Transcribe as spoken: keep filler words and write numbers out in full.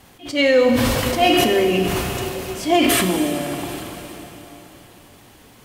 Two, take three, take four.